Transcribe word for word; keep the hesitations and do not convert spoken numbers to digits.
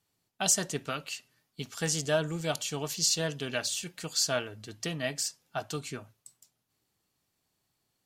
À cette époque, il présida l'ouverture officielle de la succursale de Tenex à Tokyo.